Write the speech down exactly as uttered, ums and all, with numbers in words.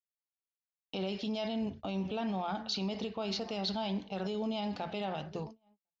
Eraikinaren oinplanoa simetrikoa izateaz gain, erdigunean kapera bat du.